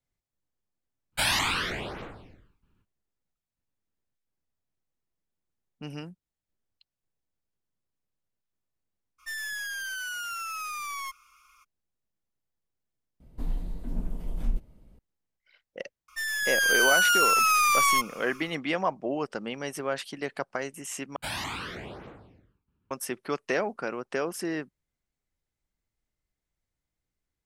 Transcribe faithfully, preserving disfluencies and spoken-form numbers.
Uhum. É, eu acho que, eu- assim, o Airbnb é uma boa também, mas eu acho que ele é capaz de se acontecer. Porque hotel, cara, hotel você.